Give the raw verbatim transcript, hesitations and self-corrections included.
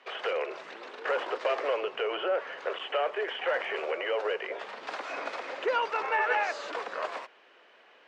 Stone, press the button on the dozer and start the extraction when you're ready. Kill the menace!